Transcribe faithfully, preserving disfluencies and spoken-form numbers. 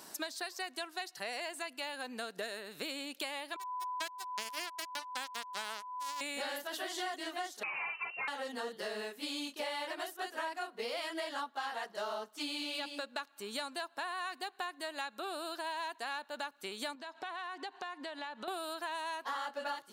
Smashashat jolvesh tres agar no de viker. Smashashat jolvesh tres no de viker. Mes betrago bene lamparadoti. Up barti yonder park de parc de la bourrate. Up barti yonder park de parc de la bourrate. Up barti